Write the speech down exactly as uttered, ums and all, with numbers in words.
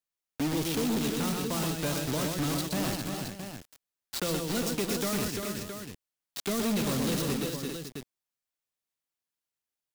We will show you the top five best large mouse pads. So let's get started. Starting with our list of